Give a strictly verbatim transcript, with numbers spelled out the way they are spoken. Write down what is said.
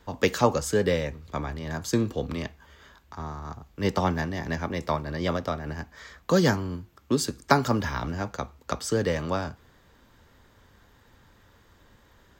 ไปเข้ากับเสื้อแดงประมาณนี้นะครับซึ่งผมเนี่ยในตอนนั้นเนี่ยนะครับในตอนนั้นนะยังไม่ตอนนั้นนะฮะก็ยังรู้สึกตั้งคำถามนะครับกับกับเสื้อแดงว่า